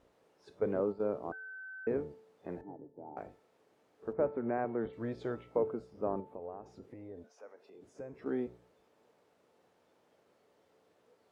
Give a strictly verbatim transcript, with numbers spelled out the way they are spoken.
Spinoza on how to live and how to die. Professor Nadler's research focuses on philosophy in the seventeenth century,